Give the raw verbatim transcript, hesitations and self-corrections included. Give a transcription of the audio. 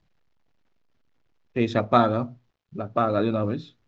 Sí, se apaga, la apaga de una vez.